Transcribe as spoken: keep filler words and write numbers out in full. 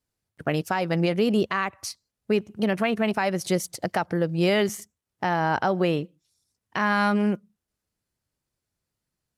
twenty-five, and we're really at with, you know, twenty twenty-five is just a couple of years uh, away. Um,